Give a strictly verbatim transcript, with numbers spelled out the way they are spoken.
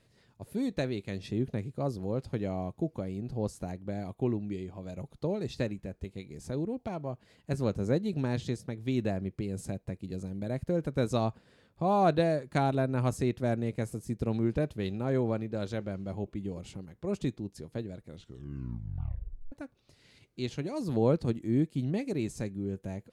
A fő tevékenységük nekik az volt, hogy a kokaint hozták be a kolumbiai haveroktól, és terítették egész Európába. Ez volt az egyik, másrészt meg védelmi pénzt szedtek így az emberektől. Tehát ez a, ha de kár lenne, ha szétvernék ezt a citromültetvényt, na jó, van ide a zsebembe, hopi gyorsan, meg prostitúció, fegyverkereskedelem. És hogy az volt, hogy ők így megrészegültek